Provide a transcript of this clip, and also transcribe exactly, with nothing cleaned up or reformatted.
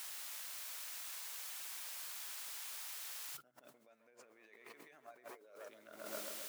बंदे सभी जगह, क्योंकि हमारी भी